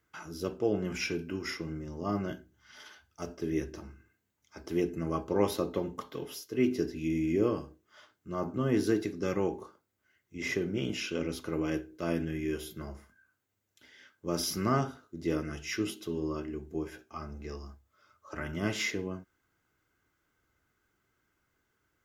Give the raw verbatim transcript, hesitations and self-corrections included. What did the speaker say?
заполнивший душу Миланы ответом. Ответ на вопрос о том, кто встретит ее на одной из этих дорог, еще меньше раскрывает тайну ее снов. Во снах, где она чувствовала любовь ангела, хранящего